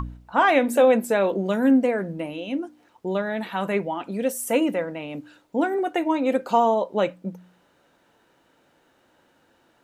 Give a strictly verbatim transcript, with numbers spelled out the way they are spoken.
Hi, I'm so-and-so. Learn their name. Learn how they want you to say their name. Learn what they want you to call, like...